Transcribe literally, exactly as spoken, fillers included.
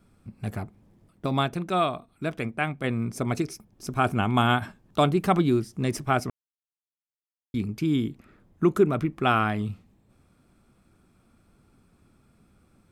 นะครับต่อมาท่านก็รับแต่งตั้งเป็นสมาชิกสภาสนามม้าตอนที่เข้าไปอยู่ในสภาหญิงที่ลุกขึ้นมาอภิปราย